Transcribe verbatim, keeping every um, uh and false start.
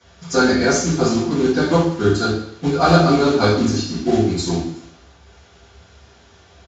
Seine ersten Versuche mit der Blockflöte und alle anderen halten sich die Ohren zu.